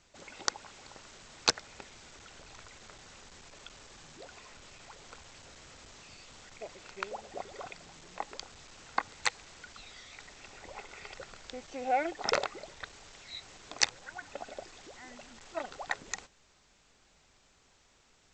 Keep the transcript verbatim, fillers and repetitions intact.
Ist die hell?